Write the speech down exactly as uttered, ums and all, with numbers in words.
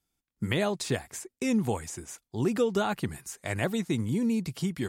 Mail checks, invoices, legal documents, and everything you need to keep your